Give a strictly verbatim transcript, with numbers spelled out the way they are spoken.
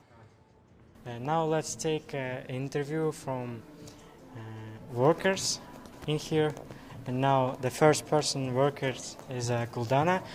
Uh, now let's take an interview from uh, workers in here. And now the first person workers is uh, Guldana.